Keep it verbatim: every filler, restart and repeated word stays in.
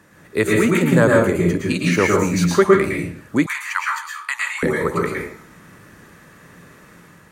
If we can navigate to each of these quickly, we can jump to anywhere quickly.